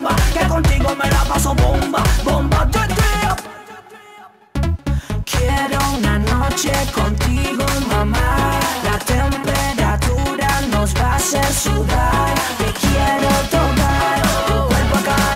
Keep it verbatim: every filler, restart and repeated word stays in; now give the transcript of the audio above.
rumba, que contigo me la paso bomba, bomba de trip. Quiero una noche contigo, mamá. La temperatura nos va a hacer sudar. Te quiero tocar.